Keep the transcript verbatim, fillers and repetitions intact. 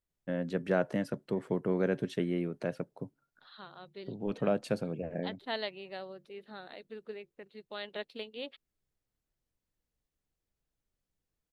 अ, जब जाते हैं सब तो फोटो वगैरह तो चाहिए ही होता है सबको। हाँ तो वो बिल्कुल। थोड़ा अच्छा सा हो जाएगा। अच्छा लगेगा वो चीज, हाँ एक- बिल्कुल एक सेल्फी पॉइंट रख लेंगे।